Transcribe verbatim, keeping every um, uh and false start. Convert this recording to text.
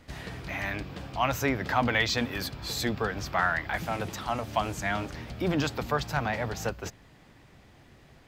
And honestly, the combination is super inspiring. I found a ton of fun sounds, even just the first time I ever set this